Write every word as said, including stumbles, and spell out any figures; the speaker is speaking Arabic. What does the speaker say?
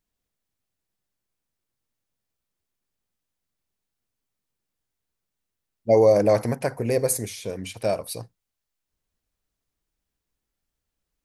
لو لو اعتمدت على الكلية بس مش مش هتعرف، صح؟